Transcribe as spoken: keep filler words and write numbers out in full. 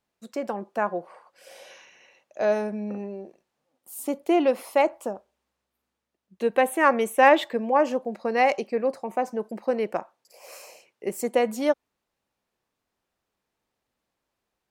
goûté dans le tarot. Euh, c'était le fait de passer un message que moi je comprenais et que l'autre en face ne comprenait pas. C'est-à-dire